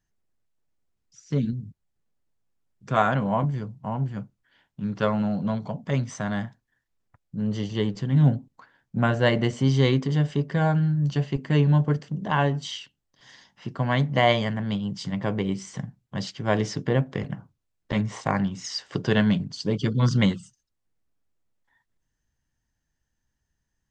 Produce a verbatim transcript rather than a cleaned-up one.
Sim, claro, óbvio, óbvio. Então não, não compensa, né? De jeito nenhum. Mas aí desse jeito já fica, já fica aí uma oportunidade. Fica uma ideia na mente, na cabeça. Acho que vale super a pena pensar nisso futuramente, daqui a alguns meses.